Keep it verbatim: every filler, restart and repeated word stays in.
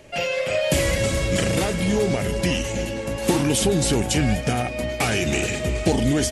Radio Martí, por los once ochenta A M, por nuestra